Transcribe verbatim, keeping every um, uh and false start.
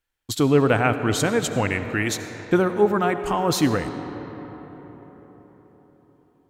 delivered a half percentage point increase to their overnight policy rate.